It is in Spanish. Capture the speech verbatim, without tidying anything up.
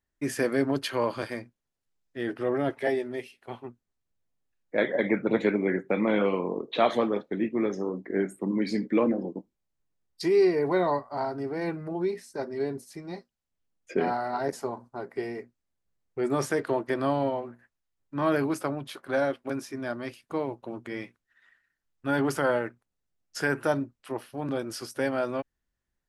y se ve mucho eh, el problema que hay en México. ¿A, a qué te refieres? ¿De que están medio chafas las películas o que son muy simplonas? O... Sí, bueno, a nivel movies, a nivel cine, Sí, a eso, a que, pues no sé, como que no, no le gusta mucho crear buen cine a México, como que no le gusta ser tan profundo en sus temas, ¿no?